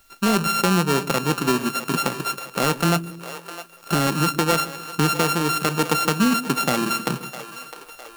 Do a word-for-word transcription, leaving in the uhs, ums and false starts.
но обесценивает работу других специалистов. Поэтому, если у вас не сложилась работа с одним специалистом,